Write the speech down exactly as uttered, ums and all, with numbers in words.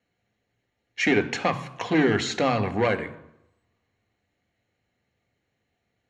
She had a tough, clear style of writing.